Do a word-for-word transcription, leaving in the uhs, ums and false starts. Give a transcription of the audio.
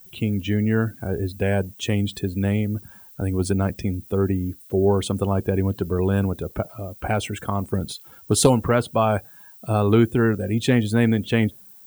King Junior Uh, his dad changed his name. I think it was in nineteen thirty-four or something like that. He went to Berlin, went to a uh, pastor's conference, was so impressed by uh, Luther that he changed his name, then changed